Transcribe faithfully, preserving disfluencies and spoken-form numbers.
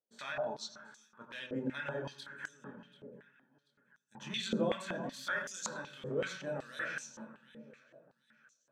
disciples, but they'd been unable to do them. And Jesus wanted to be faithless to the first generation.